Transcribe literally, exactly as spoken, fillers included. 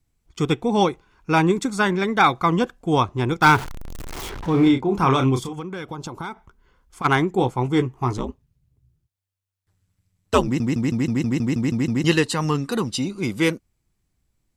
Chủ tịch Quốc hội là những chức danh lãnh đạo cao nhất của nhà nước ta. Hội nghị cũng thảo luận một số vấn đề quan trọng khác. Phản ánh của phóng viên Hoàng Dũng. Tổng Bí thư nhiệt liệt chào mừng các đồng chí ủy viên